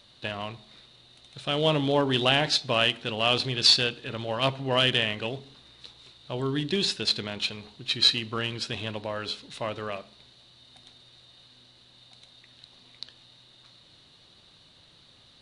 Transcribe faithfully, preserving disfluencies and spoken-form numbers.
down. If I want a more relaxed bike that allows me to sit at a more upright angle, I will reduce this dimension, which you see brings the handlebars farther up.